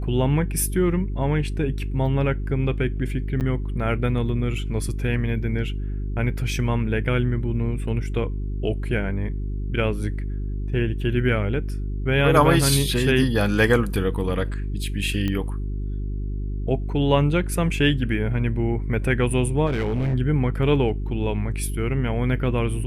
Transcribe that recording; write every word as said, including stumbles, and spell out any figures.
Kullanmak istiyorum ama işte ekipmanlar hakkında pek bir fikrim yok. Nereden alınır, nasıl temin edilir? Hani taşımam legal mi bunu? Sonuçta ok yani birazcık tehlikeli bir alet. Ve yani ama hiç hani şey, şey değil yani legal direkt olarak hiçbir şeyi yok. Ok kullanacaksam şey gibi hani bu metagazoz var ya onun gibi makaralı ok kullanmak istiyorum ya o ne kadar